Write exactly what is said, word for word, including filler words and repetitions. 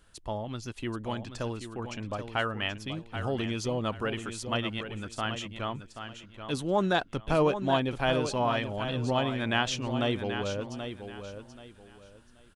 palm as if he were going to tell his fortune by chiromancy, and holding his own up ready for smiting it when the time should come, as one that the poet might have had his eye on in writing the national naval words.